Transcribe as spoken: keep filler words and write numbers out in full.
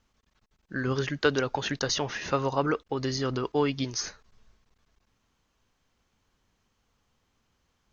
Le résultat de la consultation fut favorable aux désirs de O'Higgins.